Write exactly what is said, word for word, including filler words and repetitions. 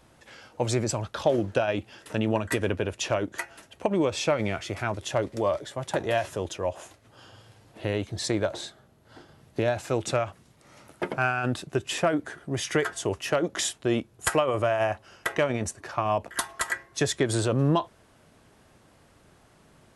Obviously, if it's on a cold day, then you want to give it a bit of choke. It's probably worth showing you actually how the choke works. If I take the air filter off, here you can see that's the air filter, and the choke restricts or chokes the flow of air going into the carb. Just gives us a much